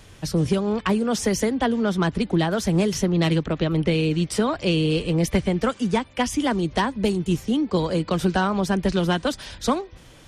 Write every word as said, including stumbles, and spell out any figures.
Asunción, hay unos sesenta alumnos matriculados en el seminario propiamente dicho, eh, en este centro, y ya casi la mitad, veinticinco, eh, consultábamos antes los datos, son